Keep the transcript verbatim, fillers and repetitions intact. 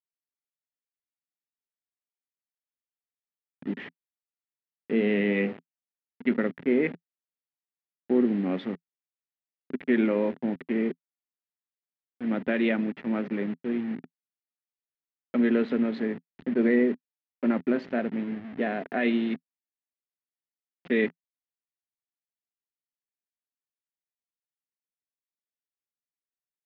Eh, yo creo que por un oso, porque lo como que me mataría mucho más lento y en cambio el oso no sé, siento que con aplastarme ya ahí sí,